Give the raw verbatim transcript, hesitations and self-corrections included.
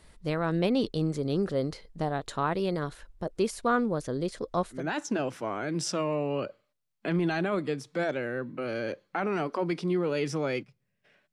There are many inns in England that are tidy enough, but this one was a little off the... I mean, that's no fun. So, I mean, I know it gets better, but I don't know. Colby, can you relate to, like,